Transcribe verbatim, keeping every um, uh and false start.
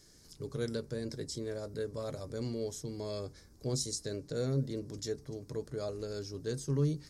lucrările pe întreținerea de bară. Avem o sumă consistentă din bugetul propriu al județului